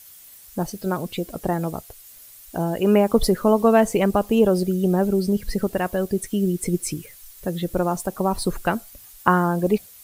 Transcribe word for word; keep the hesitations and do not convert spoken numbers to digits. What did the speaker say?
Dá se to naučit a trénovat. I my jako psychologové si empatii rozvíjíme v různých psychoterapeutických výcvicích. Takže pro vás taková vsuvka. A když